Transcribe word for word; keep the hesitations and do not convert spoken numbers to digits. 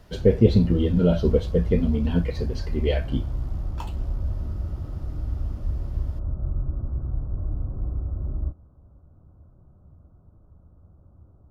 Especies incluyendo la subespecie nominal que se describe aquí.